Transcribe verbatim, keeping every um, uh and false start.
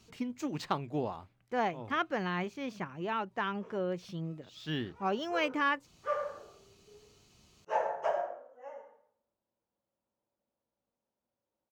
听驻唱过啊。对、哦、他本来是想要当歌星的，是哦，因为他